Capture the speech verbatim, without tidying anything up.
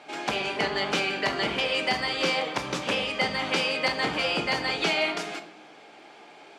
Hey dana hey dana hey dana ye. Hey dana hey dana hey dana ye.